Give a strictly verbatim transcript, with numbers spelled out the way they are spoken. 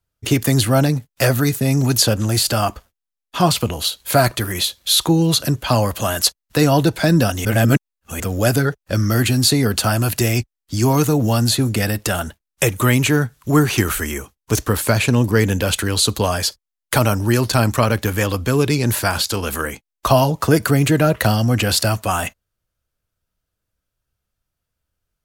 keep things running, everything would suddenly stop. Hospitals, factories, schools, and power plants, they all depend on you. The weather, emergency, or time of day, you're the ones who get it done. At Grainger, we're here for you with professional-grade industrial supplies. Count on real-time product availability and fast delivery. Call, click Grainger dot com, or just stop by.